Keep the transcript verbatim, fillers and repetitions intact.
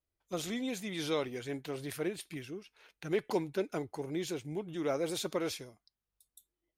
Les línies divisòries entre els diferents pisos també compten amb cornises motllurades de separació.